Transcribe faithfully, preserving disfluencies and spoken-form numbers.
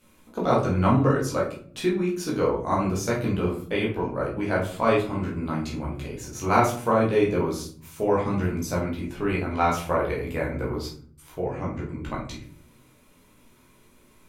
Talk about the numbers. Like two weeks ago, on the second of April, right, we had five hundred ninety-one cases. Last Friday, there was four hundred seventy-three, and last Friday, again, there was four hundred twenty.